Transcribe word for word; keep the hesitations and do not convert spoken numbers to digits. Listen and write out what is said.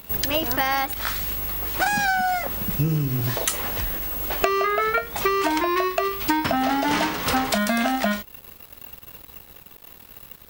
Me first. Hmm.